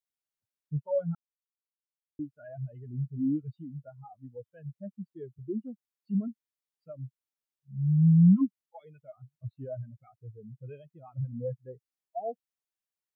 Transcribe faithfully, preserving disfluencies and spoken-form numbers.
Forstår jeg så er jeg her ikke alene, fordi ude i regien, der har vi vores fantastiske producer, Simon, som nu går ind ad døren og siger, at han er klar til at sende. Så det er rigtig rart, at han er med os i dag. Og